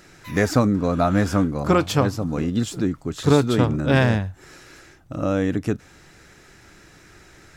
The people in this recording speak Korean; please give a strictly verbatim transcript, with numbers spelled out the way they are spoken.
내 선거, 남의 선거. 그렇죠. 그래서 뭐 이길 수도 있고 질 그렇죠. 수도 있는데 네. 어, 이렇게